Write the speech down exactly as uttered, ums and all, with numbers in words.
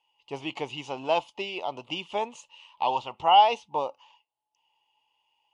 just because he's a lefty on the defense. I was surprised, but